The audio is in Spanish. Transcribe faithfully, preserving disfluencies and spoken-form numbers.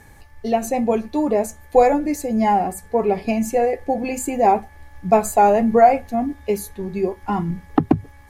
Las envolturas fueron diseñadas por la agencia de publicidad basada en Brighton, Studio Am.